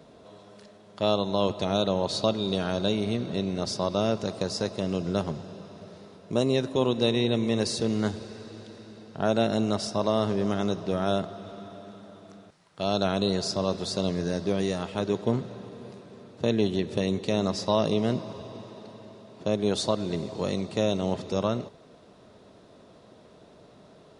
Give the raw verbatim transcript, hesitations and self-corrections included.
قال الله تعالى: وصل عليهم إن صلاتك سكن لهم. من يذكر دليلا من السنة على أن الصلاة بمعنى الدعاء؟ قال عليه الصلاة والسلام: إذا دعي أحدكم فليجب، فإن كان صائما فليصلي، وإن كان مفطرا